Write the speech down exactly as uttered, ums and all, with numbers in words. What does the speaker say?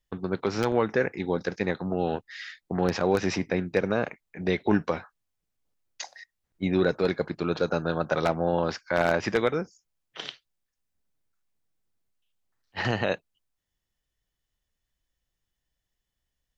un montón de cosas a Walter y Walter tenía como, como esa vocecita interna de culpa y dura todo el capítulo tratando de matar a la mosca. ¿Sí te acuerdas?